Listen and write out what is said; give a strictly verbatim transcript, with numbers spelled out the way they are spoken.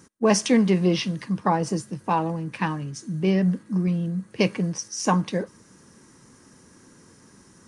Western Division comprises the following counties: Bibb, Greene, Pickens, Sumter,